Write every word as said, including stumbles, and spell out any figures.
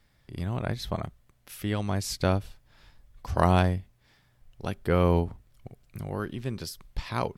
you know what? I just want to feel my stuff, cry, let go, or even just pout